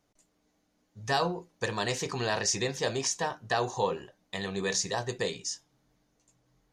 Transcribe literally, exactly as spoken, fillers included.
Dow permanece como la residencia mixta Dow Hall, en la Universidad de Pace.